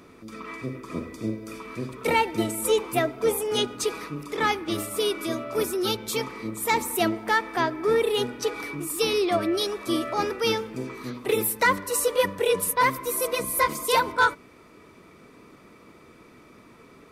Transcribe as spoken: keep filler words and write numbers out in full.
В траве сидел кузнечик, в траве сидел кузнечик, совсем как огуречек, зелененький он был. Представьте себе, представьте себе, совсем как